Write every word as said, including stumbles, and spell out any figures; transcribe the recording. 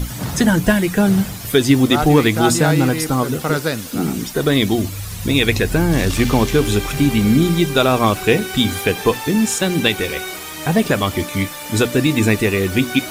Tu sais, dans le temps à l'école, là, vous faisiez vos dépôts avec vos salles dans la petite enveloppe. Hum, c'était bien beau. Mais avec le temps, ce vieux compte-là vous a coûté des milliers de dollars en frais, puis vous ne faites pas une scène d'intérêt. Avec la banque Q, vous obtenez des intérêts élevés et